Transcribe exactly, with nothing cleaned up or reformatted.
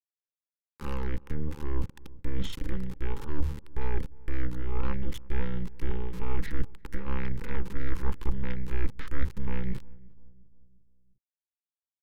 I do have peace in the heart, but everyone is going to logic behind every recommended treatment.